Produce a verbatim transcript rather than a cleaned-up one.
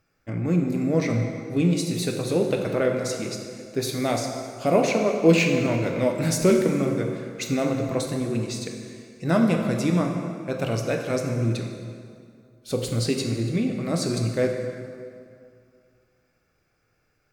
мы не можем вынести все то золото, которое у нас есть. То есть у нас хорошего очень много, но настолько много, что нам это просто не вынести. И нам необходимо это раздать разным людям. Собственно, с этими людьми у нас и возникает